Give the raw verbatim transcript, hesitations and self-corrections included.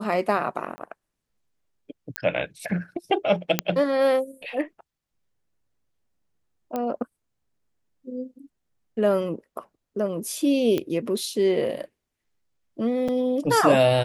还大吧？不可能。嗯呃嗯，冷冷气也不是。嗯，不是那